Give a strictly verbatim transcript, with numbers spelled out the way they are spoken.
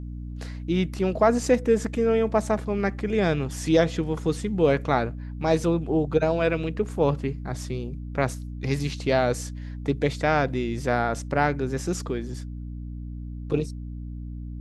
E tinham quase certeza que não iam passar fome naquele ano, se a chuva fosse boa, é claro. Mas o, o grão era muito forte, assim, para resistir às tempestades, às pragas, essas coisas. Por isso